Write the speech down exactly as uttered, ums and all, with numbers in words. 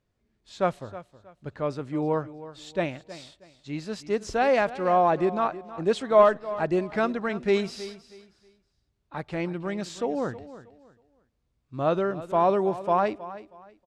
suffer because of your stance. Jesus did say, after all, I did not, in this regard, I didn't come to bring peace. I came to bring a sword. Mother and father will fight.